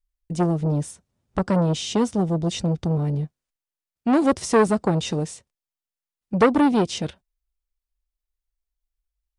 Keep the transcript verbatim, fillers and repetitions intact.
Дело вниз, пока не исчезла в облачном тумане. Ну вот все и закончилось. Добрый вечер.